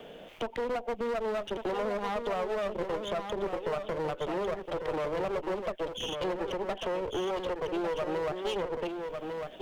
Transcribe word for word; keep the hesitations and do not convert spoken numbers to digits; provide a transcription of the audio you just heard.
Toqué la comida anoche, que hemos dejado todavía reposar todo lo que va a ser la comida, porque mi abuela me cuenta que en los ochenta fue un otro periodo también así, otro periodo también así.